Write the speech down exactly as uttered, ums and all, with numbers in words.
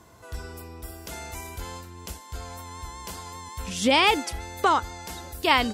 Red pot can